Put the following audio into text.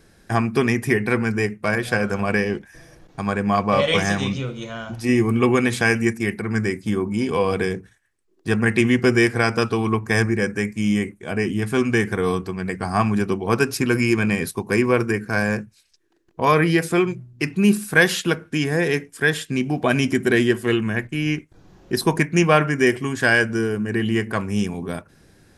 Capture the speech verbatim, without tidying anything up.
हम तो नहीं थिएटर में देख पाए, शायद हाँ, हमारे हमारे माँ बाप पेरेंट्स ने हैं देखी उन, होगी, हाँ। जी उन लोगों ने शायद ये थिएटर में देखी होगी। और जब मैं टीवी पे देख रहा था तो वो लोग कह भी रहे थे कि ये, अरे ये फिल्म देख रहे हो? तो मैंने कहा हाँ मुझे तो बहुत अच्छी लगी, मैंने इसको कई बार देखा है। और ये फिल्म इतनी फ्रेश लगती है, एक फ्रेश नींबू पानी की तरह ये फिल्म है कि इसको कितनी बार भी देख लूं शायद मेरे लिए कम ही होगा।